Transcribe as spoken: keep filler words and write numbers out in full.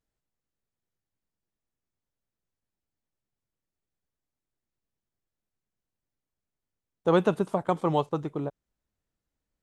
طب انت بتدفع كام في المواصلات دي كلها؟